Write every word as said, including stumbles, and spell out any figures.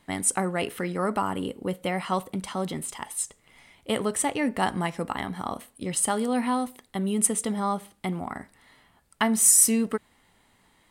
are right for your body with their health intelligence test. It looks at your gut microbiome health, your cellular health, immune system health, and more. I'm super